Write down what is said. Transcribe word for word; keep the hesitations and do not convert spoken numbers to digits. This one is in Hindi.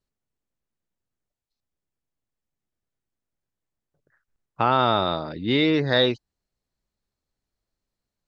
हाँ ये है।